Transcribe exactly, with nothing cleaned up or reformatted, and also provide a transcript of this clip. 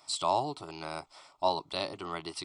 installed and uh, all updated and ready to